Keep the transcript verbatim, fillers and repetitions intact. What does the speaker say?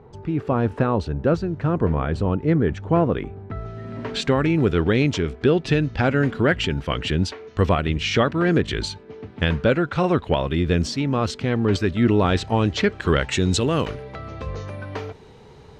P five thousand doesn't compromise on image quality. Starting with a range of built-in pattern correction functions, providing sharper images and better color quality than C MOS cameras that utilize on-chip corrections alone.